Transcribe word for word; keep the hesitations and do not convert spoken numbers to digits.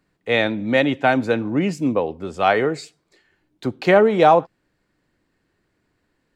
and many times unreasonable desires to carry out